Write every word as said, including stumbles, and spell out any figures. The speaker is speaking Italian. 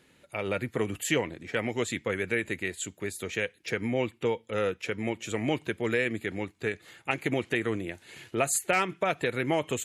alla riproduzione, diciamo così. Poi vedrete che su questo c'è, c'è molto, eh, c'è mo- ci sono molte polemiche, molte, anche molta ironia. La Stampa, terremoto